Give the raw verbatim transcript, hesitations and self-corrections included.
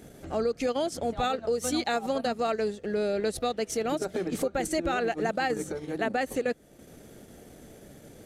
En l'occurrence, on parle aussi, avant d'avoir le, le, le sport d'excellence, il faut passer par la, la base. La base, c'est le